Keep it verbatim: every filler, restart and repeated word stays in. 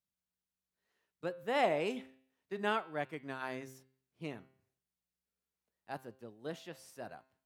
But they did not recognize him. That's a delicious setup